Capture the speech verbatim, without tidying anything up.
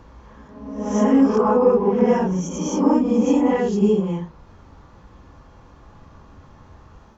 Салют, у какой популярности? Сегодня день рождения.